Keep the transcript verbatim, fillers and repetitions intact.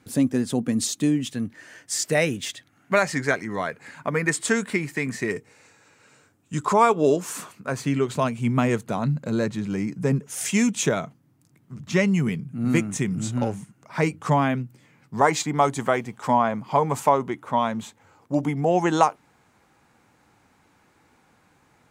think that it's all been stooged and staged. But that's exactly right. I mean, there's two key things here. You cry wolf, as he looks like he may have done, allegedly, then future genuine mm, victims mm-hmm. of hate crime, racially motivated crime, homophobic crimes will be more reluctant